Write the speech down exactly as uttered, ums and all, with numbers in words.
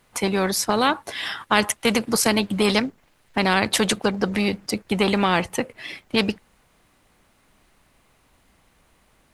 erteliyoruz falan. Artık dedik bu sene gidelim. Hani çocukları da büyüttük, gidelim artık diye bir